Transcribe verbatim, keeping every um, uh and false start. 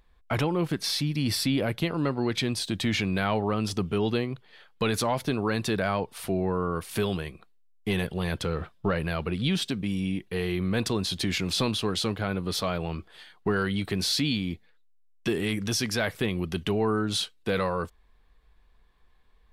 I don't know if it's C D C. I can't remember which institution now runs the building, but it's often rented out for filming in Atlanta right now. But it used to be a mental institution of some sort, some kind of asylum, where you can see the, this exact thing with the doors that are